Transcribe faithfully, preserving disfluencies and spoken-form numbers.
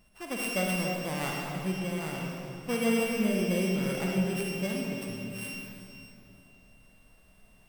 Have extended that the day for those who may labor under disadvantages.